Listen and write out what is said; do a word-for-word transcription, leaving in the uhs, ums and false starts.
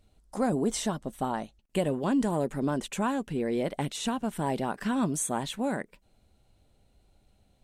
grow with Shopify. Get a one dollar per month trial period at shopify.com slash work.